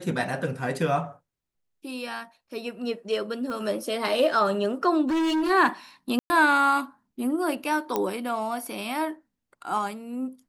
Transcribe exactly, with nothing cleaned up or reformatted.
thì bạn đã từng thấy chưa? Thì à, thể dục nhịp điệu bình thường mình sẽ thấy ở những công viên á, những à, những người cao tuổi đồ sẽ ở